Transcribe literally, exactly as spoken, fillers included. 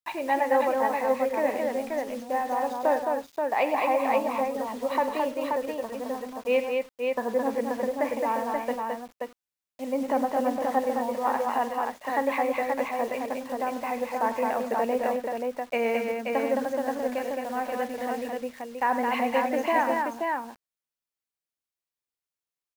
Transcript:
ان انا اجاوبك على حاجه زي كده لان كده بيساعد على الشر اي حاجه اي حاجه حابين حابين تستخدمها تستخدمها تستخدمها على نفسك ان انت مثلا تخلي الموضوع اسهل تخلي حاجه حاجه اسهل انت تعمل حاجه في ساعتين او في ثلاثه او في ثلاثه تستخدم مثلا الذكاء الاصطناعي ده بيخليك تعمل حاجه في ساعه